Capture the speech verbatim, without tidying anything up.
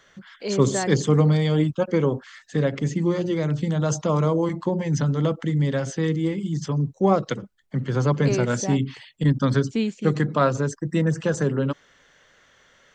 Sos- es Exacto. solo media horita, pero ¿será que sí voy a llegar al final? Hasta ahora voy comenzando la primera serie y son cuatro. Empiezas a pensar así. Exacto. Y entonces Sí, lo sí. que pasa es que tienes que hacerlo en